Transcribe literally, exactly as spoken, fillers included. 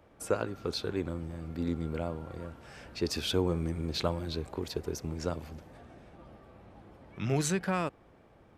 Sali patrzyli na mnie, bili mi brawo. Ja się cieszyłem i myślałem, że kurczę, to jest mój zawód. Muzyka